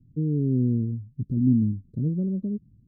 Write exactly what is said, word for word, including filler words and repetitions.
או מתעלמים מהם. כמה זמן המקום?